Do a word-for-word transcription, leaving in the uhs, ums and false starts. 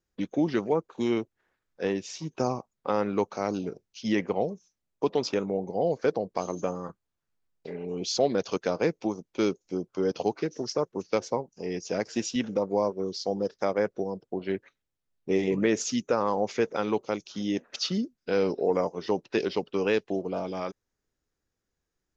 Du coup, je vois que euh, si tu as un local qui est grand, potentiellement grand, en fait, on parle d'un euh, cent mètres carrés peut, peut, peut, peut être OK pour ça, pour faire ça. Et c'est accessible d'avoir euh, cent mètres carrés pour un projet. Et, mais si tu as en fait un local qui est petit, euh, alors j'opte- j'opterais pour la, la,